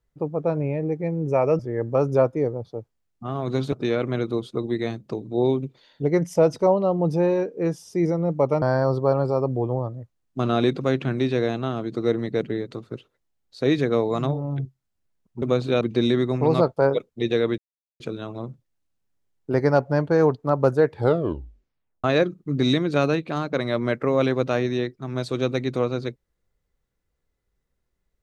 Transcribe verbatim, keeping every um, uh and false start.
तो पता नहीं है, लेकिन ज्यादा सही है, बस जाती है वैसे। हाँ उधर से तो यार मेरे दोस्त लोग भी गए हैं, तो वो लेकिन सच कहूँ ना, मुझे इस सीजन में पता नहीं, मैं उस बारे में ज्यादा बोलूंगा नहीं। मनाली तो भाई ठंडी जगह है ना, अभी तो गर्मी कर रही है, तो फिर सही जगह होगा ना वो। हम्म, तो बस यार दिल्ली भी घूम हो लूंगा, सकता है। ठंडी जगह भी चल जाऊंगा। लेकिन अपने पे उतना बजट है। हाँ यार, दिल्ली में ज्यादा ही कहाँ करेंगे, अब मेट्रो वाले बता ही दिए, अब मैं सोचा था कि थोड़ा सा